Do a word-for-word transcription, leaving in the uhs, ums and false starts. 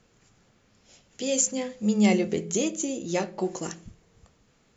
песня меня любят дети я кукла